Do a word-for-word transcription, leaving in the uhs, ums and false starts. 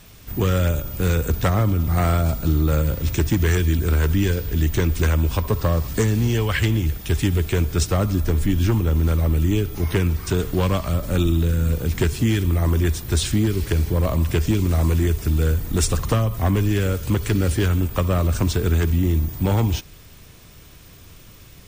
والتعامل مع الكتيبة هذه الإرهابية اللي كانت لها مخططات آنية وحينية. كتيبة كانت تستعد لتنفيذ جملة من العمليات، وكانت وراء الكثير من عمليات التسفير، وكانت وراء الكثير من عمليات الاستقطاب. عملية تمكننا فيها من قضاء على خمسة إرهابيين ما همش